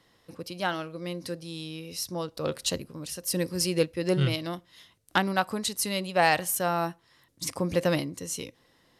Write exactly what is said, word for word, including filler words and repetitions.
quotidiano, argomento di small talk, cioè di conversazione così del più e del mm. meno, hanno una concezione diversa completamente, sì.